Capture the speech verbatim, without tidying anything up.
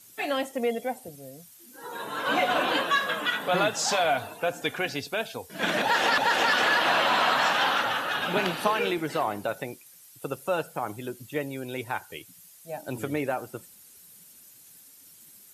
Very nice to be in the dressing room. Well, that's, uh, that's the Chrissy special. When he finally resigned, I think, for the first time, he looked genuinely happy. Yeah. And for me, that was the